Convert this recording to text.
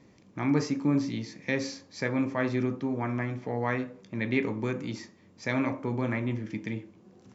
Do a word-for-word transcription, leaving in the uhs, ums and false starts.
number sequence is S seven five zero two one nine four Y and date of birth is seven October nineteen fifty three